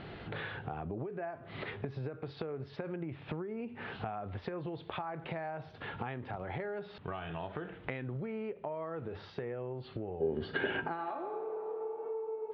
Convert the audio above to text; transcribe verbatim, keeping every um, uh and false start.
Uh, but with that, this is episode seventy-three uh, of the Sales Wolves podcast. I am Tyler Harris. Ryan Alford. And we are the Sales Wolves. Ow!